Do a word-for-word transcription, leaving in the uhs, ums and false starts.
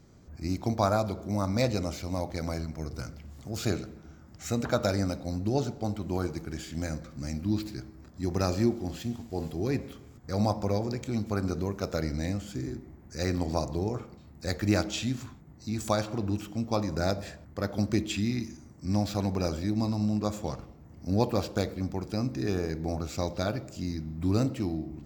e comparado com a média nacional, que é mais importante. Ou seja, Santa Catarina com doze vírgula dois de crescimento na indústria e o Brasil com cinco vírgula oito, é uma prova de que o empreendedor catarinense é inovador, é criativo e faz produtos com qualidade para competir não só no Brasil, mas no mundo afora. Um outro aspecto importante é bom ressaltar que durante o